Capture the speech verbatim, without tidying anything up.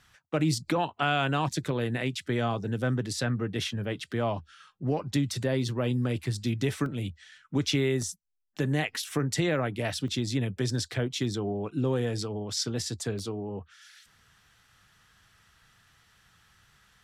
But he's got uh, an article in H B R, the November-December edition of H B R, What Do Today's Rainmakers Do Differently, which is the next frontier, I guess, which is, you know, business coaches or lawyers or solicitors or